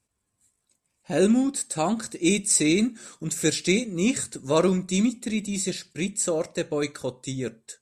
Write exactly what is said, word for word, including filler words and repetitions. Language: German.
Helmut tankt E zehn und versteht nicht, warum Dimitri diese Spritzsorte boykottiert.